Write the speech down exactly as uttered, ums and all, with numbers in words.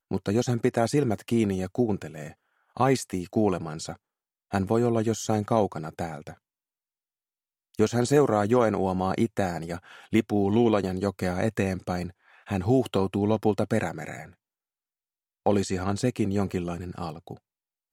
Mutta jos hän pitää silmät kiinni ja kuuntelee, aistii kuulemansa, hän voi olla jossain kaukana täältä. Jos hän seuraa joen uomaa itään ja lipuu Luulajan jokea eteenpäin, hän huuhtoutuu lopulta Perämereen. Olisihan sekin jonkinlainen alku.